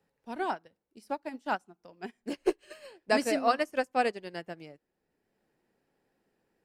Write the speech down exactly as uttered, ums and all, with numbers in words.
Pa rade. I svaka im čast na tome. Dakle, Mislim, one su raspoređene na ta mjesta.